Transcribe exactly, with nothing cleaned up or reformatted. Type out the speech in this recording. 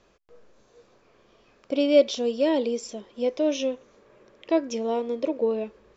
привет джой я алиса я тоже как дела на другое